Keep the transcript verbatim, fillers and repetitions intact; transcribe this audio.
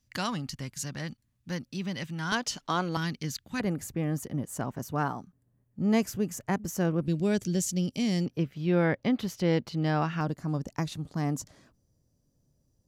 going to the exhibit, but even if not, online is quite an experience in itself as well. Next week's episode will be worth listening in if you're interested to know how to come up with action plans